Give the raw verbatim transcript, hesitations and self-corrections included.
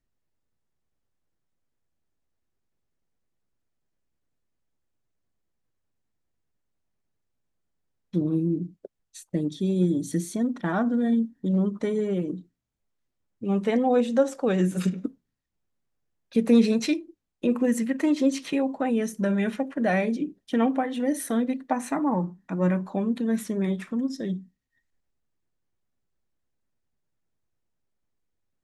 Sim, você tem que ser centrado, né? E não ter, não ter nojo das coisas. Que tem gente, inclusive tem gente que eu conheço da minha faculdade que não pode ver sangue e que passa mal. Agora, como que vai ser médico, eu não sei.